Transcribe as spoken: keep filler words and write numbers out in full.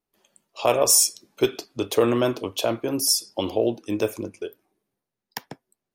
Haras put the Tournament of Champions on hold indefinitely.